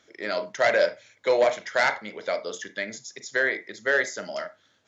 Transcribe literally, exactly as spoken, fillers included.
you know, try to go watch a track meet without those two things. It's, it's very it's very similar.